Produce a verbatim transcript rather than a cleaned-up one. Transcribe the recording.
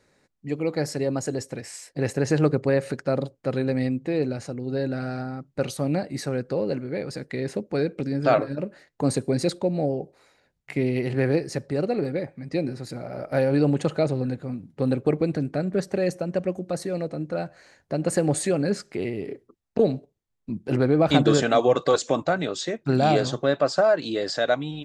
Yo creo que sería más el estrés. El estrés es lo que puede afectar terriblemente la salud de la persona y sobre todo del bebé. O sea, que eso puede prácticamente Claro, tener consecuencias como que el bebé, se pierda el bebé, ¿me entiendes? O sea, ha habido muchos casos donde, con- donde el cuerpo entra en tanto estrés, tanta preocupación o tanta, tantas emociones que, ¡pum!, el bebé baja antes de induce un tiempo. aborto espontáneo, ¿sí? Y eso Claro. puede pasar y esa era mi,